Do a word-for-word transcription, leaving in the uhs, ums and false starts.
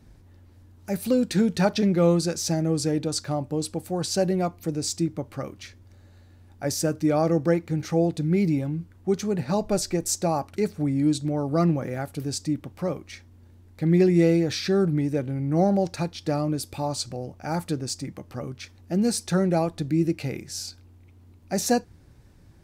I flew two touch-and-goes at San Jose dos Campos before setting up for the steep approach. I set the auto brake control to medium, which would help us get stopped if we used more runway after the steep approach. Camillier assured me that a normal touchdown is possible after the steep approach, and this turned out to be the case. I set